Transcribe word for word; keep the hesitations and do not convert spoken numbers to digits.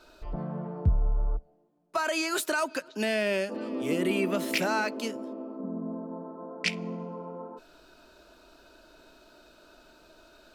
Bara ég og strákarnir, ég ríf af þakið.